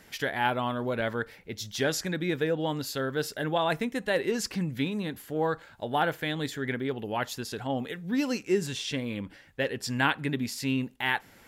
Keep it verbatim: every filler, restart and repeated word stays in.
extra add-on or whatever. It's just going to be available on the service. And while I think that that is convenient for a lot of families who are going to be able to watch this at home, it really is a shame that it's not going to be seen at